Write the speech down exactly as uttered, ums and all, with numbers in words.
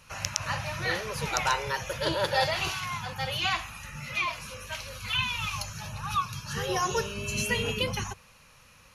Suka banget. Gak ada nih, Antaria. Ya ampun, sista ini kan cakep.